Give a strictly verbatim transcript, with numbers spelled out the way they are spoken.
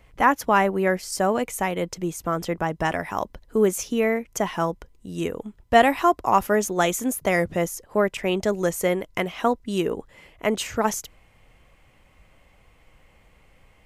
That's why we are so excited to be sponsored by BetterHelp, who is here to help you. BetterHelp offers licensed therapists who are trained to listen and help you and trust